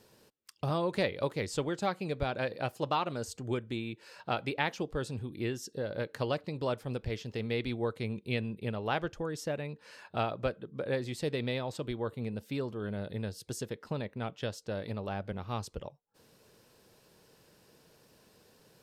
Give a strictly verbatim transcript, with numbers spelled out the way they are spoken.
Oh, okay. Okay. So we're talking about a, a phlebotomist would be uh, the actual person who is uh, collecting blood from the patient. They may be working in, in a laboratory setting, uh, but but as you say, they may also be working in the field or in a in a specific clinic, not just uh, in a lab in a hospital.